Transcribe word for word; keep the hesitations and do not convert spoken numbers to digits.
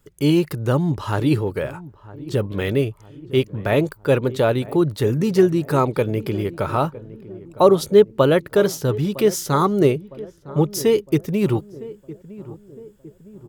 एकदम भारी हो गया जब मैंने एक बैंक कर्मचारी को जल्दी जल्दी काम करने के लिए कहा और उसने पलटकर सभी के सामने मुझसे इतनी रुख